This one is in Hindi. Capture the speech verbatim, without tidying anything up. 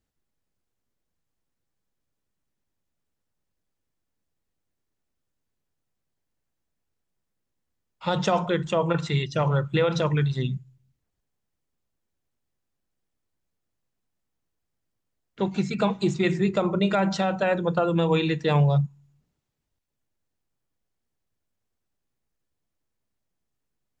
हाँ, चॉकलेट चॉकलेट चाहिए, चॉकलेट फ्लेवर, चॉकलेट ही चाहिए। तो किसी कम स्पेसिफिक कंपनी का अच्छा आता है तो बता दो, मैं वही लेते आऊंगा।